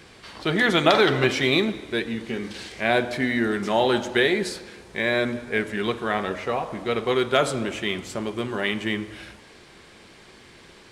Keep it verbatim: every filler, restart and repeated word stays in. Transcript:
So here's another machine that you can add to your knowledge base. And if you look around our shop, we've got about a dozen machines, some of them ranging